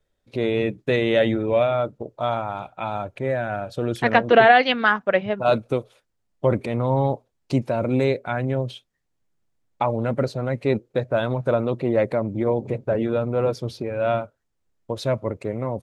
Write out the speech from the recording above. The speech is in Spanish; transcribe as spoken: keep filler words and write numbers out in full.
que te ayudó a, a, a, ¿qué? A A solucionar un capturar a alguien más, por ejemplo. contacto. ¿Por qué no quitarle años a una persona que te está demostrando que ya cambió, que está ayudando a la sociedad? O sea, ¿por qué no?